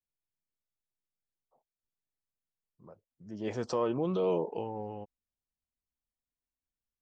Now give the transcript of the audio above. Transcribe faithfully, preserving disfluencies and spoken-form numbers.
Vale. ¿D J es todo el mundo o...?